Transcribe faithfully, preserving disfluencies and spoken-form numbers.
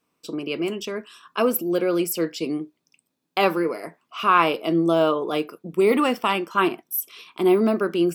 social media manager, I was literally searching everywhere, high and low, like, where do I find clients? And I remember being